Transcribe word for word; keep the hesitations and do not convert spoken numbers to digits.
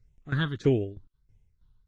I have it all.